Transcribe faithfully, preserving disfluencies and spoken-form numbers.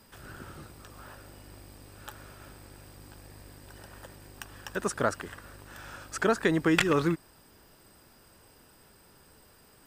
Это с краской. С краской они, по идее, должны...